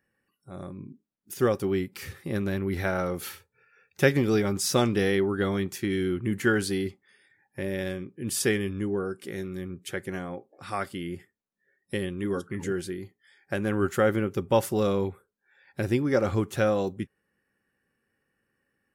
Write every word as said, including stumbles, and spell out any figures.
um, throughout the week. And then we have, technically on Sunday, we're going to New Jersey and, and staying in Newark and then checking out hockey in Newark, cool. New Jersey. And then we're driving up to Buffalo. And I think we got a hotel. Be-